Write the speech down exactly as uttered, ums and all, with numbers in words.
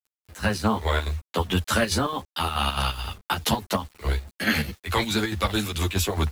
treize ans. Ouais. Donc de treize ans à, à trente ans. Oui. Et quand vous avez parlé de votre vocation à votre